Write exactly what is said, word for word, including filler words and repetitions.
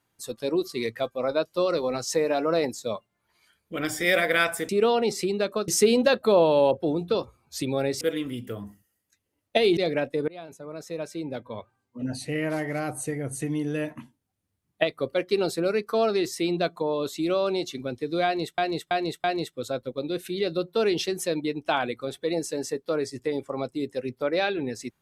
Lorenzo Teruzzi, che è caporedattore. Buonasera Lorenzo. Buonasera, grazie. Tironi, sindaco. Sindaco, appunto, Simone per l'invito. E Ilia Gratte Brianza. Buonasera sindaco. Buonasera, grazie, grazie mille. Ecco, per chi non se lo ricordi, il sindaco Sironi, cinquantadue anni, spani, spani, spani, sposato con due figlie, dottore in scienze ambientali, con esperienza nel settore sistemi informativi territoriali, università